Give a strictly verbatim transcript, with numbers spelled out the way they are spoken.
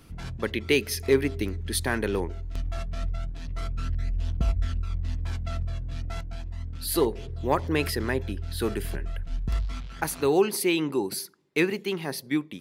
but it takes everything to stand alone. So, what makes M I T so different? As the old saying goes, everything has beauty